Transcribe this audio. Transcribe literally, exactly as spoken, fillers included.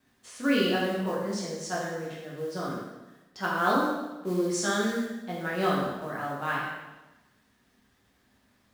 three of importance in the southern region of Luzon: Taal, Bulusan, and Mayon, or Albay.